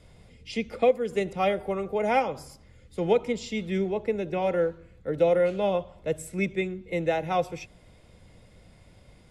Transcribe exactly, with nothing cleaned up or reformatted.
She covers the entire quote-unquote house. So what can she do? What can the daughter or daughter-in-law that's sleeping in that house?